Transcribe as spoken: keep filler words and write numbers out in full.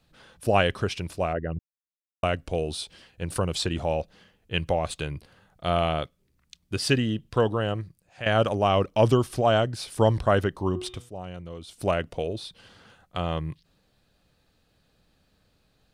fly a Christian flag on flagpoles in front of City Hall in Boston. Uh, the city program had allowed other flags from private groups to fly on those flagpoles. Um,